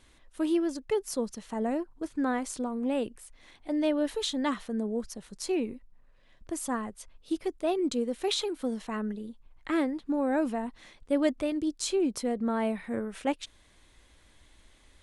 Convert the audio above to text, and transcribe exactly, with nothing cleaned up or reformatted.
for he was a good sort of fellow with nice long legs, and there were fish enough in the water for two. Besides, he could then do the fishing for the family, and, moreover, there would then be two to admire her reflection.